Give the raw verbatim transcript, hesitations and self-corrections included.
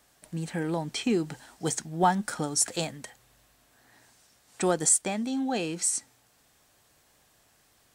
meter long tube with one closed end. Draw the standing waves